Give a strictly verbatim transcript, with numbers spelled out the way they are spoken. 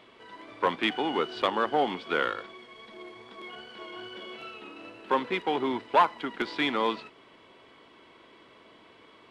from people with summer homes there, from people who flock to casinos